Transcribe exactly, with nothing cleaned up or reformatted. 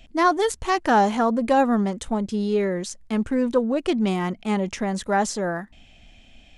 Now this Pekah held the government twenty years, and proved a wicked man and a transgressor.